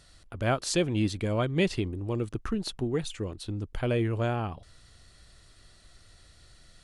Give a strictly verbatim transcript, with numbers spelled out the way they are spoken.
About seven years ago I met him in one of the principal restaurants in the Palais Royal.